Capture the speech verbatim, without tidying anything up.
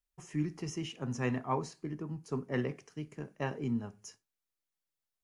fühlte sich an seine Ausbildung zum Elektriker erinnert.